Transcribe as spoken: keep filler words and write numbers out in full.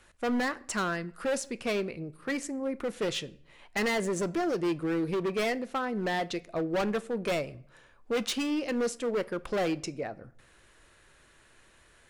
From that time, Chris became increasingly proficient, and as his ability grew, he began to find Magic a wonderful game, which he and Mister Wicker played together.